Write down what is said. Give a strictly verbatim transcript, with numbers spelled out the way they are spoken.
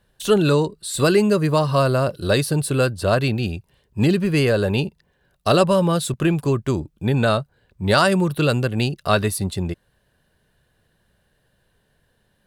రాష్ట్రంలో స్వలింగ వివాహాల లైసెన్సుల జారీని నిలిపివేయాలని అలబామా సుప్రీంకోర్టు నిన్న న్యాయమూర్తులందరినీ ఆదేశించింది.